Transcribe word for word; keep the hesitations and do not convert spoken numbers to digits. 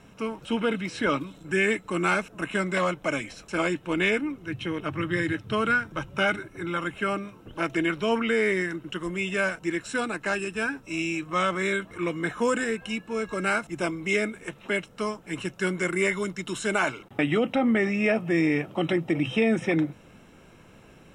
Supervisión de CONAF región de Valparaíso. Se va a disponer, de hecho la propia directora va a estar en la región, va a tener doble, entre comillas, dirección acá y allá, y va a ver los mejores equipos de CONAF y también expertos en gestión de riesgo institucional. Hay otras medidas de contrainteligencia en